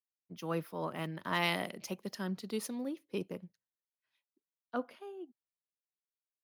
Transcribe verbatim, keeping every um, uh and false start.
joyful, and I take the time to do some leaf peeping. Okay.